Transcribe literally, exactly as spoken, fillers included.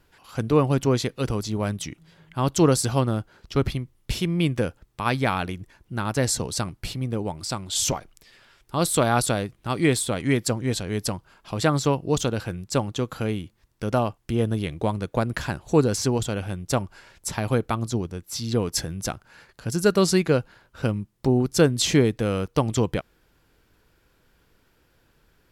很多人会做一些二头肌弯举，然后做的时候呢，就会拼拼命的把哑铃拿在手上，拼命的往上甩，然后甩啊甩，然后越甩越重，越甩越重，好像说我甩得很重就可以得到别人的眼光的观看，或者是我甩得很重才会帮助我的肌肉成长。可是这都是一个很不正确的动作表。